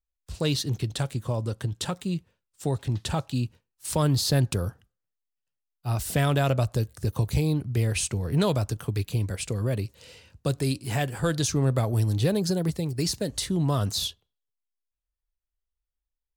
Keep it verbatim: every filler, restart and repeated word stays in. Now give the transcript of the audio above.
place in Kentucky called the Kentucky for Kentucky Fun Center. Uh, found out about the, the Cocaine Bear story. You know about the Cocaine Bear story already, but they had heard this rumor about Waylon Jennings and everything. They spent two months